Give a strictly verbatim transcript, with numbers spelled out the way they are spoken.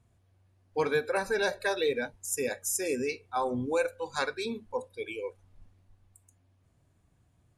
Por detrás de la escalera se accede a un huerto-jardín posterior.